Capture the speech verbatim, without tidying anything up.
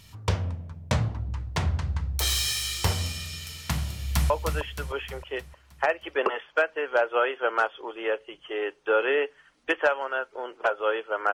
با گذاشته باشیم که هر کی به نسبت وظایف و مسئولیتی که داره بتواند اون وظایف و